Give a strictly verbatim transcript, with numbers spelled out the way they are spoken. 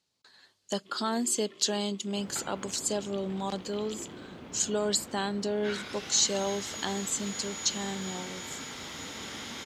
The concept range makes up of several models, floor standers, bookshelf, and center channels.